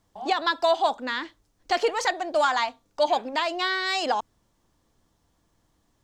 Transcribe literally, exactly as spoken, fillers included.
อย่ามาโกหกนะเธอคิดว่าฉันเป็นตัวอะไรโกหกได้ง่ายเหรอ